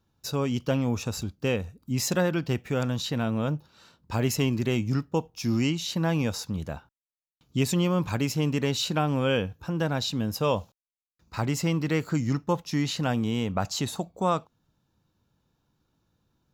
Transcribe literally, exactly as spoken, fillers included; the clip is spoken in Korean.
그래서 이 땅에 오셨을 때 이스라엘을 대표하는 신앙은 바리새인들의 율법주의 신앙이었습니다. 예수님은 바리새인들의 신앙을 판단하시면서 바리새인들의 그 율법주의 신앙이 마치 속과